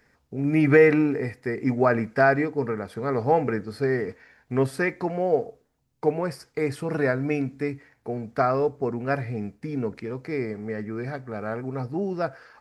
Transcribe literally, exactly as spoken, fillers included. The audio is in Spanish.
un nivel este, igualitario con relación a los hombres. Entonces, no sé cómo, cómo es eso realmente contado por un argentino. Quiero que me ayudes a aclarar algunas dudas